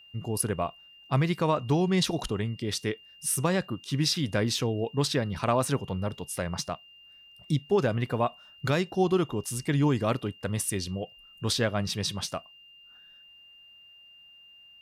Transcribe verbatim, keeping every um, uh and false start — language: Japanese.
こうすればアメリカは同盟諸国と連携して素早く厳しい代償をロシアに払わせることになると伝えました。一方でアメリカは外交努力を続ける用意があるといったメッセージもロシア側に示しました。